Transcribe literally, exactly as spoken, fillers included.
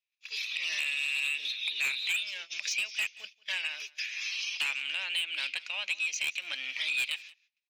làm tiếng mất xéo khác quýt đó là tầm đó anh em nào ta có thì chia sẻ cho mình hay gì đó.